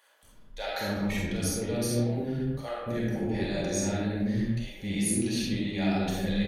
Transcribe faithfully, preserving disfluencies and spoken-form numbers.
Dank Computersimulation konnten wir Propeller designen, die wesentlich weniger anfällig